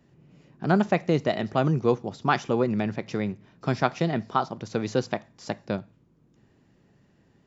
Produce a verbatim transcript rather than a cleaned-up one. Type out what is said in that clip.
Another factor is that employment growth was much lower in manufacturing, construction and parts of the services sector.